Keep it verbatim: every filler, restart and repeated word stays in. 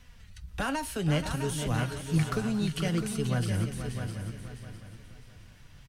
Par la fenêtre, le soir, il communiquait avec ses voisins.